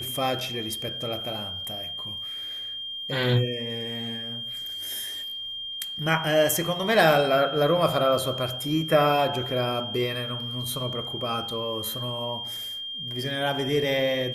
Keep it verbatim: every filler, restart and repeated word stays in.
facile rispetto all'Atalanta, ecco. Mm. Eh, ma eh, secondo me la, la- la Roma farà la sua partita, giocherà bene, non, non sono preoccupato. Sono, bisognerà vedere